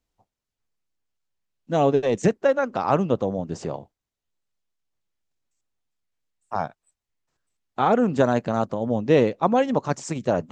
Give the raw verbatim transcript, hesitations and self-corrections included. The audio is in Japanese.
なので、絶対なんかあるんだと思うんですよ。はい。あるんじゃないかなと思うんで、あまりにも勝ちすぎたら